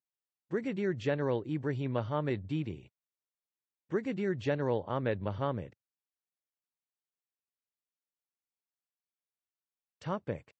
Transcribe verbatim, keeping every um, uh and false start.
Brigadier General Ibrahim Muhammad Didi, Brigadier General Ahmed Muhammad. Topic: